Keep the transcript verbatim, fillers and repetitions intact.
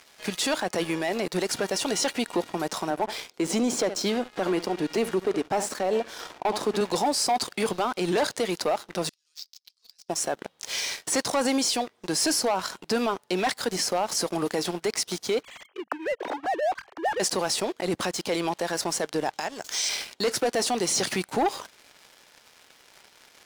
culture à taille humaine et de l'exploitation des circuits courts pour mettre en avant les initiatives permettant de développer des passerelles entre de grands centres urbains et leur territoire dans une logique responsable. Ces trois émissions de ce soir, demain et mercredi soir seront l'occasion d'expliquer la restauration et les pratiques alimentaires responsables de la halle, l'exploitation des circuits courts,